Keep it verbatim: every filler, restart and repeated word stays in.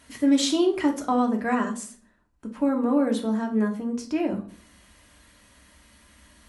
If the machine cuts all the grass, the poor mowers will have nothing to do.